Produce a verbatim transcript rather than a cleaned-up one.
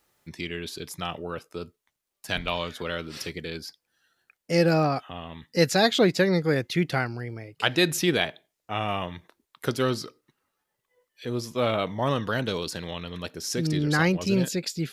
in theaters. It's not worth the ten dollars, whatever the ticket is. It uh, um, it's actually technically a two-time remake. I did see that. Um, because there was, it was uh, Marlon Brando was in one in like the sixties or something. nineteen sixty,